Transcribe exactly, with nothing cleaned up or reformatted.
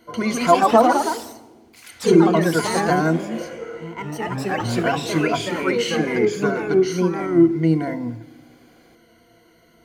Please help us to understand and to, and to, and to appreciate the, the true meaning